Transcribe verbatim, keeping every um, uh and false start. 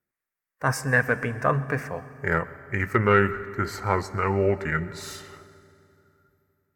That's never been done before. Yeah, even though this has no audience,